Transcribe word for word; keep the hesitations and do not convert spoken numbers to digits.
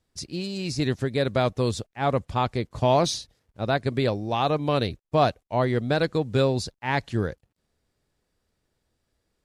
It's easy to forget about those out-of-pocket costs. Now, that could be a lot of money, but are your medical bills accurate?